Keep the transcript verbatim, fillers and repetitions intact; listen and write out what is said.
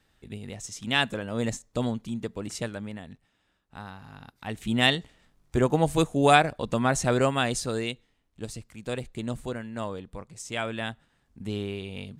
de, de asesinato. La novela toma un tinte policial también al, a, al final. Pero cómo fue jugar o tomarse a broma eso de los escritores que no fueron Nobel, porque se habla de